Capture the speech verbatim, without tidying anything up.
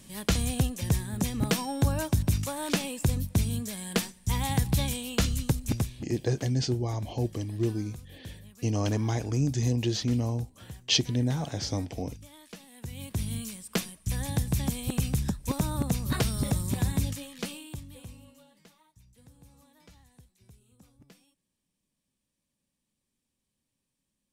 I think that I'm in my own world. What makes them think that I have changed? It, and this is why I'm hoping, really, you know, and it might lead to him just, you know, chickening out at some point.